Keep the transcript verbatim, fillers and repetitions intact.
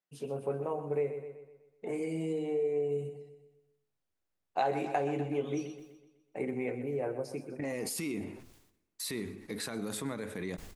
y se me fue el nombre. Eh, Air- Airbnb, Airbnb, algo así creo. Eh, sí, sí, exacto, a eso me refería.